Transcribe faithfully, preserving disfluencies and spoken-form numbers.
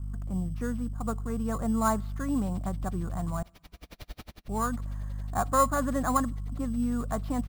in New Jersey Public Radio and live streaming at W N Y dot org. Uh, Borough President, I want to give you a chance